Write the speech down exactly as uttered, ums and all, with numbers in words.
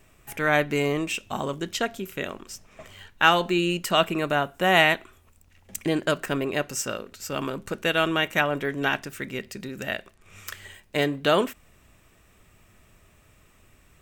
after I binge all of the Chucky films. I'll be talking about that in an upcoming episode. So I'm going to put that on my calendar not to forget to do that. And don't